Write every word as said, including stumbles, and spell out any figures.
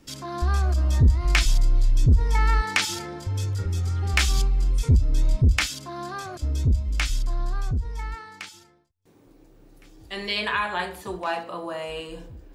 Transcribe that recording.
And then I like to wipe away